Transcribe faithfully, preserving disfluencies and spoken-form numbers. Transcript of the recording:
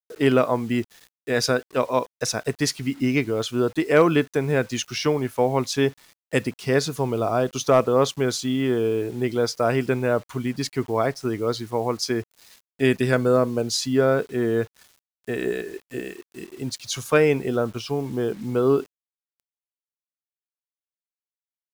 eller om vi, altså, og, og, altså, at det skal vi ikke gøre osv. Det er jo lidt den her diskussion i forhold til, at det kasseform eller ej. Du startede også med at sige, øh, Niklas, der er hele den her politiske korrekthed, ikke også, i forhold til øh, det her med, om man siger øh, øh, øh, en skizofren eller en person med, med